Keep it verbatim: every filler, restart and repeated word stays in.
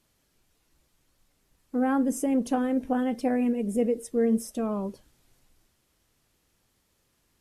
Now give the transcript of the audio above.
Around the same time, planetarium exhibits were installed.